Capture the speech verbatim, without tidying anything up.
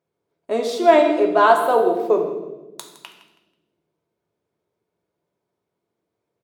Nhwiren ebaasa wɔ fam.